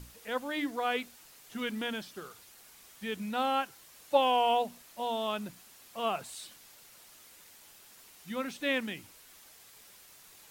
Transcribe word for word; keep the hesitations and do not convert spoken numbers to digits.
every right to administer, did not fall on us. Do you understand me?